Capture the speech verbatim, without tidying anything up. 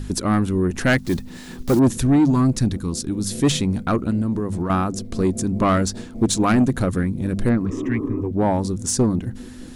Its arms were retracted, but with three long tentacles, it was fishing out a number of rods, plates, and bars which lined the covering and apparently strengthened the walls of the cylinder.